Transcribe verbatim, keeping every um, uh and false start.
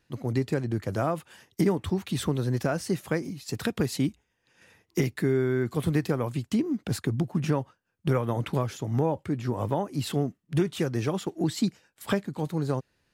Donc on déterre les deux cadavres et on trouve qu'ils sont dans un état assez frais, c'est très précis, et que quand on déterre leurs victimes, parce que beaucoup de gens de leur entourage sont morts peu de jours avant, ils sont deux tiers des gens sont aussi frais que quand on les a